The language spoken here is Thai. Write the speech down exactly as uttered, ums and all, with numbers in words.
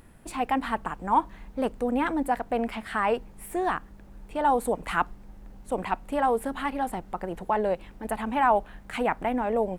ใช้การผ่าตัดเนาะเหล็กตัวนี้มันจะเป็นคล้ายๆเสื้อที่เราสวมทับสวมทับที่เราเสื้อผ้าที่เราใส่ปกติทุกวันเลยมันจะทำให้เราขยับได้น้อยลง